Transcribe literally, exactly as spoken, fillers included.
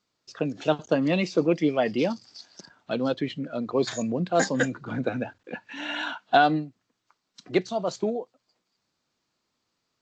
Das klappt bei mir nicht so gut wie bei dir, weil du natürlich einen, einen größeren Mund hast. Und ähm, gibt es noch, was du